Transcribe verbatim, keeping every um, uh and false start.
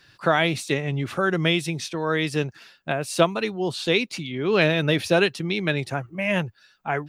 Christ, and you've heard amazing stories, and uh, somebody will say to you, and they've said it to me many times, man, I